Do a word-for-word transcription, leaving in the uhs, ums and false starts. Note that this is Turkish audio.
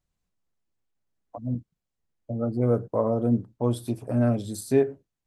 Evet, evet, baharın pozitif enerjisi